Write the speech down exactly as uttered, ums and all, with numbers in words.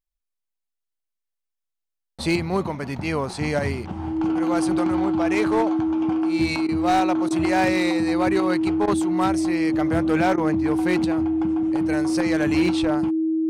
Sí, muy competitivo, sí, hay, creo que va a ser un torneo muy parejo y va a dar la posibilidad de, de varios equipos sumarse campeonato largo, veintidós fechas, entran seis a la liguilla.